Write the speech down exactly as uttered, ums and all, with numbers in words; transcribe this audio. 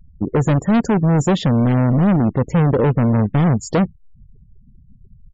is entitled musician Marinelli detained over Mervan's death.